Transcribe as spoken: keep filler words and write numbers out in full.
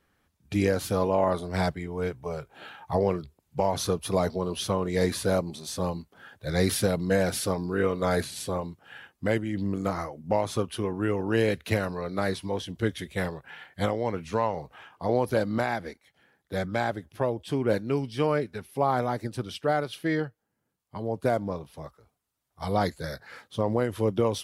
D S L Rs I'm happy with, but I want to boss up to like one of them Sony A sevens or something, that A seven S, something real nice or something. Maybe even not boss up to a real red camera, a nice motion picture camera. And I want a drone. I want that Mavic, that Mavic Pro two, that new joint that fly like into the stratosphere. I want that motherfucker. I like that. So I'm waiting for Adult